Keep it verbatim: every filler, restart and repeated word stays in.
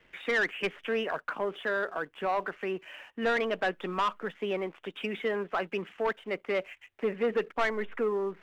shared history, our culture, our geography, learning about democracy and institutions. I've been fortunate to, to visit primary schools